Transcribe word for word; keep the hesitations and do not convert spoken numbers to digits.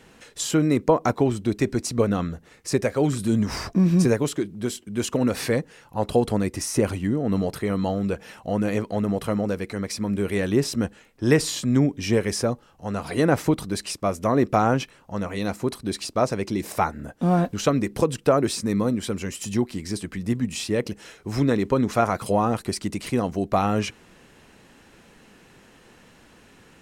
ce n'est pas à cause de tes petits bonhommes, c'est à cause de nous. Mm-hmm. C'est à cause que de, de ce qu'on a fait. Entre autres, on a été sérieux, on a montré un monde, on a, on a montré un monde avec un maximum de réalisme. Laisse-nous gérer ça. On n'a rien à foutre de ce qui se passe dans les pages, on n'a rien à foutre de ce qui se passe avec les fans. Ouais. Nous sommes des producteurs de cinéma et nous sommes un studio qui existe depuis le début du siècle. Vous n'allez pas nous faire à croire que ce qui est écrit dans vos pages